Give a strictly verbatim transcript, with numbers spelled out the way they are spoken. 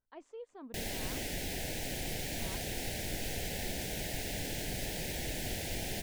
I see somebody now.